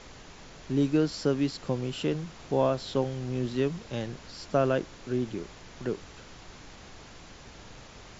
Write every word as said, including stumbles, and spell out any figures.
Legal Service Commission, Hua Song Museum and Starlight Radio Road